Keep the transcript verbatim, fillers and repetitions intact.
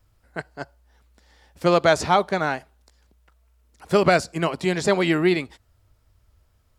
Philip asks, how can I? Philip asks, you know, do you understand what you're reading?